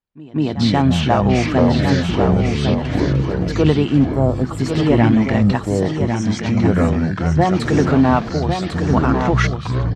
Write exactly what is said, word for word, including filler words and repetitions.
Medkänsla och självkänsla. Skulle det inte existera några klasser? Vem skulle kunna påstå att